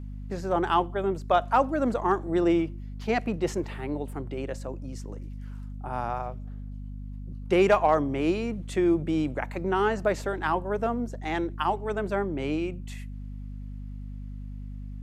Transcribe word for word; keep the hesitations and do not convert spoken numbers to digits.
This is on algorithms, but algorithms aren't really, can't be disentangled from data so easily. Uh, data are made to be recognized by certain algorithms, and algorithms are made